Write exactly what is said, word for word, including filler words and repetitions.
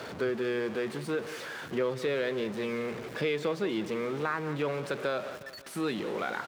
对对对，就是有些人已经可以说是已经滥用这个自由了啦。